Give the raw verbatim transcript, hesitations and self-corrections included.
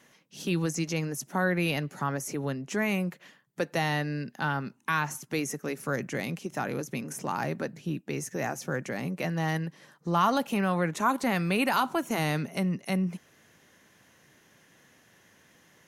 he was DJing this party and promised he wouldn't drink, but then um, asked basically for a drink. He thought he was being sly, but he basically asked for a drink. And then Lala came over to talk to him, made up with him, and and